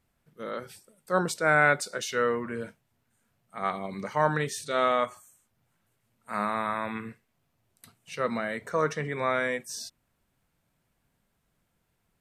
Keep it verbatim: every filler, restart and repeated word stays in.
the thermostats. I showed um, the Harmony stuff. Um, showed my color changing lights.